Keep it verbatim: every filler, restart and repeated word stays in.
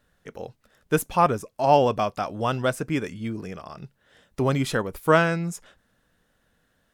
This pod is all about that one recipe that you lean on, the one you share with friends,